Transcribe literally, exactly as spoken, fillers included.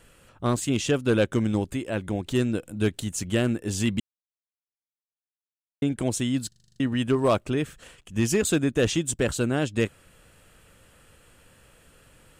ancien chef de la communauté algonquine de Kitigan, Zébi, conseiller du Reader Rockcliffe, qui désire se détacher du personnage d'Eric